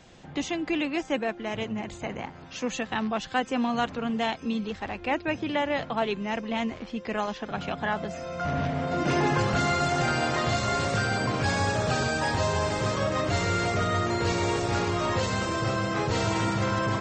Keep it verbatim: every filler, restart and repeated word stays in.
Төшөнкелеге сәбәпләре нәрсәдә? Шушы һәм башка темалар турында милли хәрәкәт вәкилләре, галимнәр белән фикер алышырга чакырабыз.